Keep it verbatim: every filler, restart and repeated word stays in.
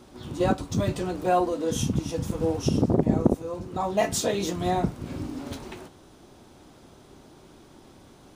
Die had er twee toen ik belde, dus die zit voor ons heel veel. Nou, net zei ze meer.